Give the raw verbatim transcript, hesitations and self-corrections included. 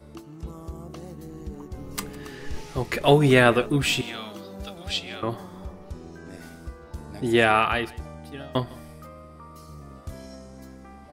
Okay. Oh yeah, the Ushio. The Ushio. Yeah, I. You know.